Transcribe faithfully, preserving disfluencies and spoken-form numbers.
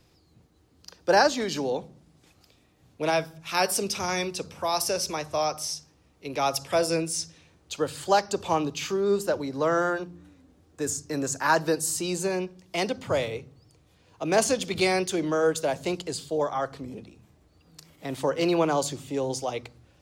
But as usual, when I've had some time to process my thoughts in God's presence, to reflect upon the truths that we learn this in this Advent season, and to pray, a message began to emerge that I think is for our community and for anyone else who feels like